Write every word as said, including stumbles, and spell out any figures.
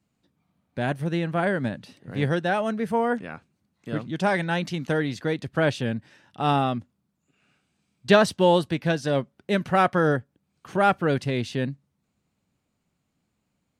Bad for the environment. Right. Have you heard that one before? Yeah. yeah. You're talking nineteen thirties, Great Depression. Um, dust bowls because of improper crop rotation.